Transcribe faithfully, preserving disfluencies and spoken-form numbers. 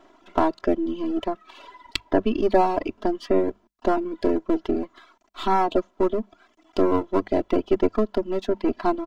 बात करनी है ईरा। तभी ईरा एकदम से दान होते हुए बोलती है, हाँ आरव बोलो। तो वो कहते हैं कि देखो तुमने जो देखा ना